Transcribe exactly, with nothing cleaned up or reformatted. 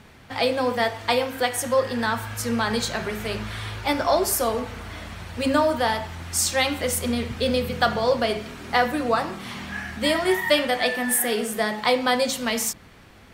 I know that I am flexible enough to manage everything. And also, we know that strength is ine inevitable by everyone. The only thing that I can say is that I manage my